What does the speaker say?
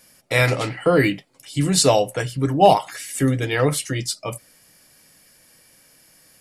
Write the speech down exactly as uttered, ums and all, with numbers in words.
and unhurried, he resolved that he would walk through the narrow streets of